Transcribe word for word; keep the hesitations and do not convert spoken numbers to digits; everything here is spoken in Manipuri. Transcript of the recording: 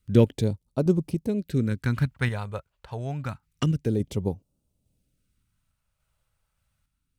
ꯗꯣꯛꯇꯔ, ꯑꯗꯨꯕꯨ ꯈꯤꯇꯪ ꯊꯨꯅ ꯀꯪꯈꯠꯄ ꯌꯥꯕ ꯊꯧꯑꯣꯡꯒ ꯑꯃꯠꯇ ꯂꯩꯇ꯭ꯔꯕꯣ?